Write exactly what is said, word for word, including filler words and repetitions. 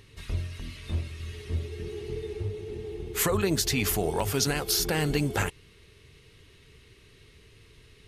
Frolinks T four offers an outstanding package.